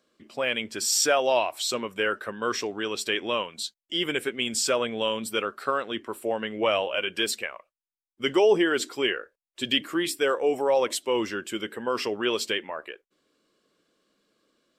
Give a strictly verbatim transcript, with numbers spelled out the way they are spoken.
planning to sell off some of their commercial real estate loans, even if it means selling loans that are currently performing well at a discount. The goal here is clear: to decrease their overall exposure to the commercial real estate market.